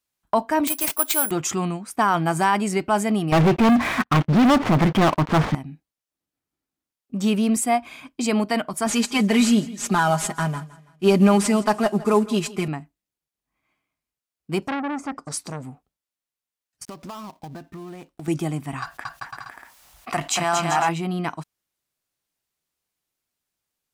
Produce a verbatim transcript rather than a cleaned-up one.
Okamžitě skočil do člunu, stál na zádi s vyplazeným jazykem a divoce vrtěl ocasem. Divím se, že mu ten ocas ještě drží, smála se Anna. Jednou si ho takhle ukroutíš, Time. Vypravili se k ostrovu. Sotva ho obepluli, uviděli vrak. Trčel naražený na ostrov.